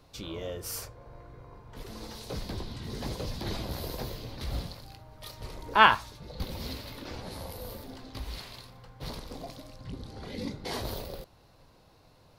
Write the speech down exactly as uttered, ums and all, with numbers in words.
She is. Ah!